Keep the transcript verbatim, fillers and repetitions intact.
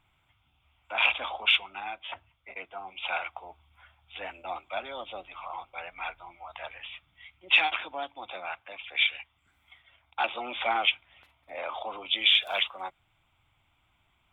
بحث خشونت، اعدام، سرکوب، زندان برای آزادی خواهان، برای مردم معترض، این چرخه باید متوقف بشه. از اون سر خروجیش عرض کنم